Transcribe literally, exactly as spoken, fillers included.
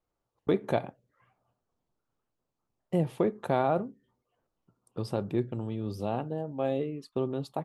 Foi caro. É, foi caro. Eu sabia que eu não ia usar, né? Mas pelo menos tá